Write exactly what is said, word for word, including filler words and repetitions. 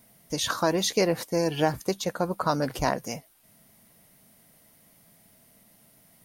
خارش گرفته رفته چکاپ کامل کرده.